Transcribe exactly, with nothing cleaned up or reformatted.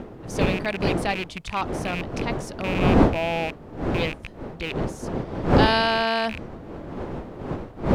So incredibly excited to talk some Tex-only ball with Davis. Uh,